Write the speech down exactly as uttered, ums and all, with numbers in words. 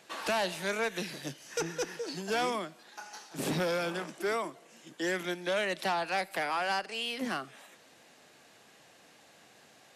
ታሽፈረድ ያው ሰለምተው የምንደር ታራ ካላሪና